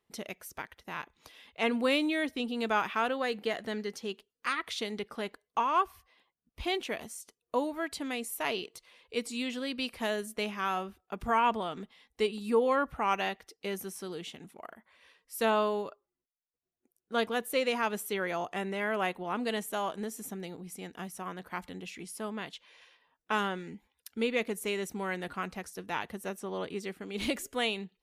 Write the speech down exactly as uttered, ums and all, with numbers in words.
to expect that. And when you're thinking about how do I get them to take action to click off Pinterest over to my site, it's usually because they have a problem that your product is a solution for. So like, let's say they have a cereal and they're like, well, I'm going to sell it. And this is something that we see, in, I saw in the craft industry so much. Um, maybe I could say this more in the context of that, because that's a little easier for me to explain.